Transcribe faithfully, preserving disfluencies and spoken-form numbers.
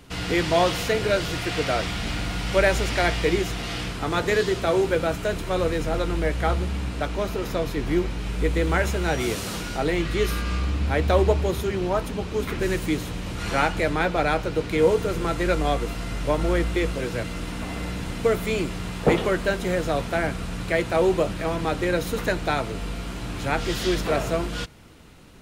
em moldes sem grandes dificuldades. Por essas características, a madeira de Itaúba é bastante valorizada no mercado da construção civil e de marcenaria. Além disso, a Itaúba possui um ótimo custo-benefício, já que é mais barata do que outras madeiras novas, como o E P, por exemplo. Por fim, é importante ressaltar que a Itaúba é uma madeira sustentável, já que sua extração